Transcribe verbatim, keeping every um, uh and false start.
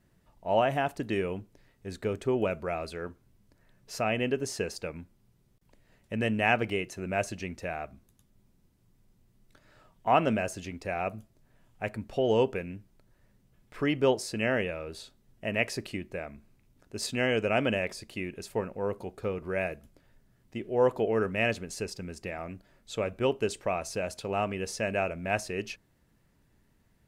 All I have to do is go to a web browser, sign into the system, and then navigate to the messaging tab. On the messaging tab, I can pull open pre-built scenarios and execute them. The scenario that I'm going to execute is for an Oracle Code Red. The Oracle Order Management System is down, so I built this process to allow me to send out a message